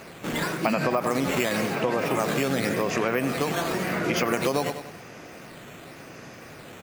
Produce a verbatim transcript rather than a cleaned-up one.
para toda la provincia en todas sus acciones, en todos sus eventos y sobre todo